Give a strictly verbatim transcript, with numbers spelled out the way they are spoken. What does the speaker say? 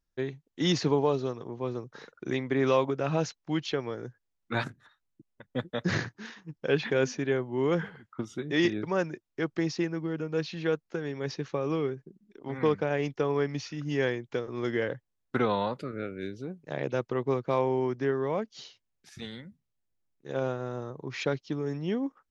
Ei, isso, vovózona, vovózona. Lembrei logo da Rasputia, mano. Acho que ela seria boa. Com E, certeza. mano, eu pensei no Gordão da X J também, mas você falou? Eu vou Hum, colocar então o M C Rian, então, no lugar. pronto, beleza. Aí dá pra colocar o The Rock, Sim, ah, o Shaquille O'Neal.